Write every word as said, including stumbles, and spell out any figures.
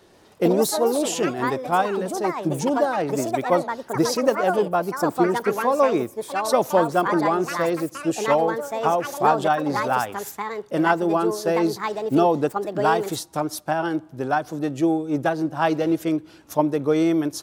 a new solution, and they try, let's say, to Judaize this, because they see that everybody continues to follow it. So, for example, one says it's to show how fragile is life. Another one says, no, that life is transparent, the life of the Jew, it doesn't hide anything from the Goyim. And